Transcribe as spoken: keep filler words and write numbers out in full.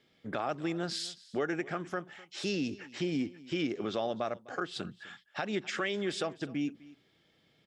Godliness, where did it come from? He, he, he. It was all about a person. How do you train yourself to be